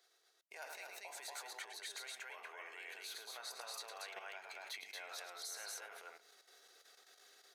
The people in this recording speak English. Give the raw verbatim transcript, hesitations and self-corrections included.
Yeah, I think, I think office culture is a strange one, really, because when I started I back in two thousand seven,